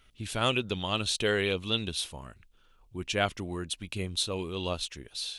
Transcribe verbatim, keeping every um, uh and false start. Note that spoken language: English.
He founded the monastery of Lindisfarne, which afterwards became so illustrious.